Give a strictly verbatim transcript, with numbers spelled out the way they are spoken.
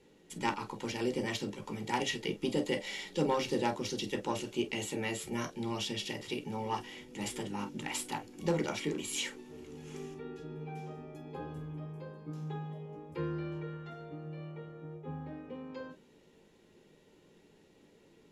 da ako poželite nešto da prokomentarišete i pitate, to možete tako što ćete poslati es em es na nula šest četiri nula dva zero dva dvesta. Dobrodošli u emisiju.